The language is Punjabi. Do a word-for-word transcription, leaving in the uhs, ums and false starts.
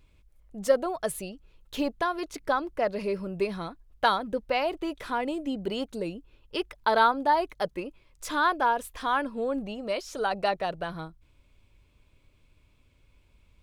ਜਦੋਂ ਅਸੀਂ ਖੇਤਾਂ ਵਿੱਚ ਕੰਮ ਕਰ ਰਹੇ ਹੁੰਦੇ ਹਾਂ ਤਾਂ ਦੁਪਹਿਰ ਦੇ ਖਾਣੇ ਦੀ ਬ੍ਰੇਕ ਲਈ ਇੱਕ ਆਰਾਮਦਾਇਕ ਅਤੇ ਛਾਂ ਦਾਰ ਸਥਾਨ ਹੋਣ ਦੀ ਮੈਂ ਸ਼ਲਾਘਾ ਕਰਦਾ ਹਾਂ।